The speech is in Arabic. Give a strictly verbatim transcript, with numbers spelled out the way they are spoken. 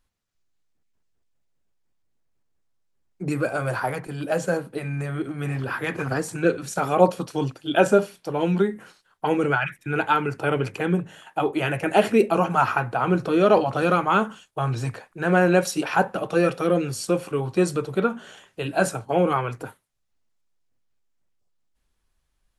دي بقى من الحاجات اللي للاسف ان من الحاجات اللي بحس ان ثغرات في طفولتي للاسف طول عمري. عمري ما عرفت ان انا اعمل طياره بالكامل، او يعني كان اخري اروح مع حد عامل طياره واطيرها معاه وامسكها، انما انا نفسي حتى اطير طياره من الصفر وتثبت وكده، للاسف عمري ما عملتها.